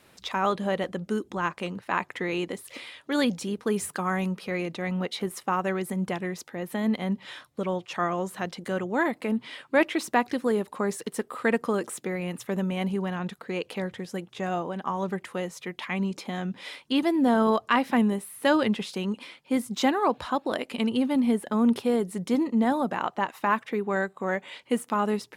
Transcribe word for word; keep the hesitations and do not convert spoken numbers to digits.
childhood at the bootblacking factory, this really deeply scarring period during which his father was in debtor's prison and little Charles had to go to work. And retrospectively, of course, it's a critical experience for the man who went on to create characters like Joe and Oliver Twist or Tiny Tim. Even though I find this so interesting, his general public and even his own kids didn't know about that factory work or his father's